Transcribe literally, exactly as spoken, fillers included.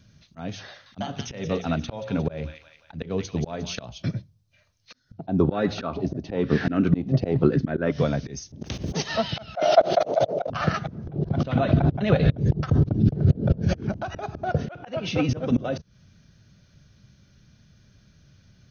right? I'm at the table and I'm talking away, and they go to the wide shot. And the wide shot is the table, and underneath the table is my leg going like this. So I'm like, anyway, I think you should ease up on the life.